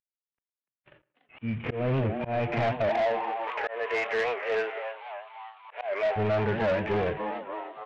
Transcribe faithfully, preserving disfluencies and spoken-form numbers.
Joining the Pi Kappa Alpha fraternity during his time as an undergraduate.